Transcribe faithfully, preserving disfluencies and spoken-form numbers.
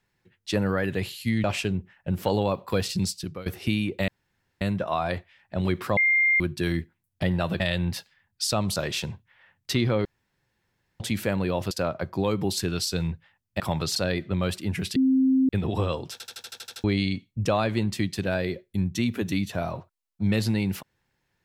generated a huge discussion and follow-up questions to both he and, and I, and we promised we would do another and some station. Tiho, multi-family officer, a global citizen, and conversate the most interesting in the world. We dive into today in deeper detail mezzanine